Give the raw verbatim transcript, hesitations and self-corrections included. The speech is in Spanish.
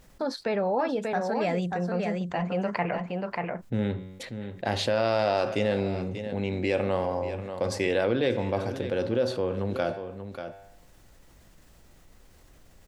pero hoy está soleadito, entonces está haciendo calor, haciendo calor. Mm, mm. ¿Allá tienen un invierno considerable con bajas temperaturas o nunca? nunca?